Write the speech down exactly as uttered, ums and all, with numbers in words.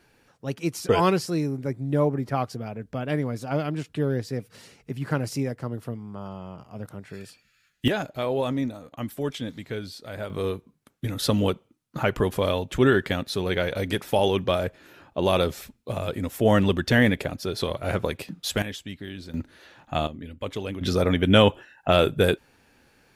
Like it's right. honestly like nobody talks about it. But anyways, I, I'm just curious if if you kind of see that coming from uh, other countries. Yeah, uh, well, I mean, uh, I'm fortunate because I have a you know somewhat high profile Twitter account, so like I, I get followed by a lot of uh, you know foreign libertarian accounts. So I have like Spanish speakers and um, you know a bunch of languages I don't even know uh, that